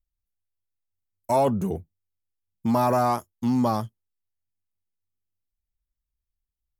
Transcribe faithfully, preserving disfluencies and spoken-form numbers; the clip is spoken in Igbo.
ọdụ mara mma.